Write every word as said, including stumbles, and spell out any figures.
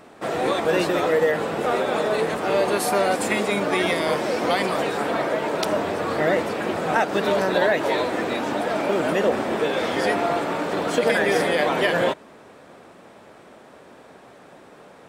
What are you doing right there? Uh, just uh, changing the uh, alignment. Alright. Ah, putting it on the right. Oh, middle. Is it? Super nice. Yeah. yeah.